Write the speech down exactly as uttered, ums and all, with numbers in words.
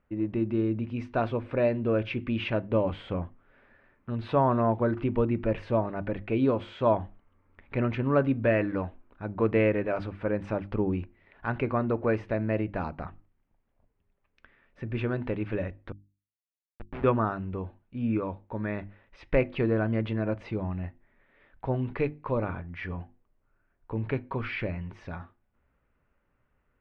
di, di, di, di chi sta soffrendo e ci piscia addosso. Non sono quel tipo di persona, perché io so che non c'è nulla di bello a godere della sofferenza altrui, anche quando questa è meritata. Semplicemente rifletto. Mi domando, io come specchio della mia generazione, con che coraggio, con che coscienza